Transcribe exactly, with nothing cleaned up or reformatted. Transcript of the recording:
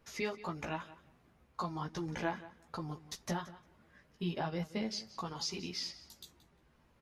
Fio con Ra, como Atum-Ra, como Ptah y a veces con Osiris.